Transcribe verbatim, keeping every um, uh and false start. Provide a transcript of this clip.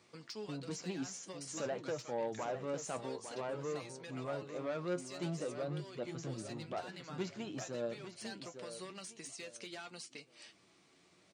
who basically is selected for whatever sabo whatever we want whatever things that we want that person to do, but basically it's a